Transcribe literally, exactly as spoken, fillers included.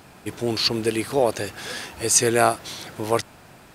Një punë shumë delikate, e cila vërtet